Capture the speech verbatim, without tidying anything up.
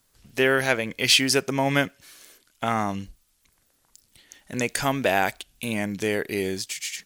they're having issues at the moment. Um, and they come back, and there is